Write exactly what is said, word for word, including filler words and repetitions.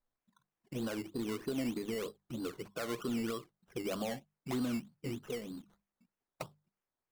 En la distribución en video en los Estados Unidos se llamó Women in Chains.